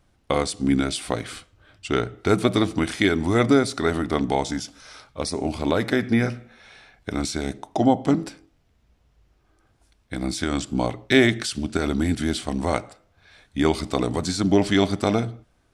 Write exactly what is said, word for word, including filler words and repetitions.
as minus vyf. So, dit wat hulle vir my gee in woorde, skryf ek dan basies as 'n ongelykheid neer, en dan sê ek kommapunt, en dan sê ons maar x moet 'n element wees van wat? Heelgetalle. Wat is die simbool vir heelgetalle?